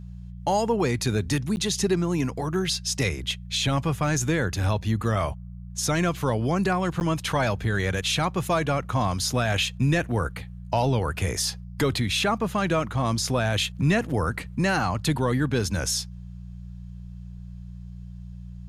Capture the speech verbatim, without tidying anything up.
all the way to the did we just hit a million orders stage. Shopify's there to help you grow. Sign up for a one dollar per month trial period at shopify.com slash network, all lowercase. Go to shopify.com slash network now to grow your business.